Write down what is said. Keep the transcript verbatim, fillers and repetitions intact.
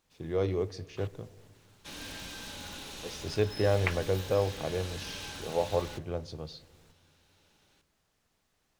في اليو اي يو اكس في شركة، بس سبت يعني المجال ده، وحاليا مش هو حوار الفريلانس بس.